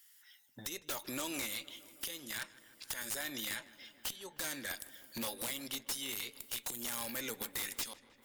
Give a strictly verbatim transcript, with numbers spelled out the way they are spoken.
Dit dok nonge Kenya, Tanzania ki Uganda ma weng gitye i kunyango me lobo del col.